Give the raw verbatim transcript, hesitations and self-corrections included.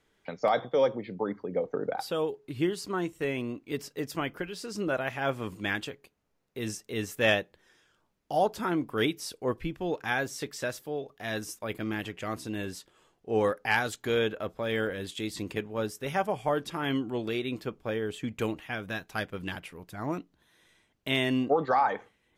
And so I feel like we should briefly go through that. So here's my thing. It's it's my criticism that I have of Magic is is that all-time greats or people as successful as like a Magic Johnson is or as good a player as Jason Kidd was, they have a hard time relating to players who don't have that type of natural talent. And or drive.